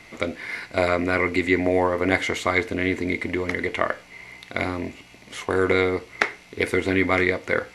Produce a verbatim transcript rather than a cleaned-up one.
And um, that'll give you more of an exercise than anything you can do on your guitar. Um, swear to, if there's anybody up there.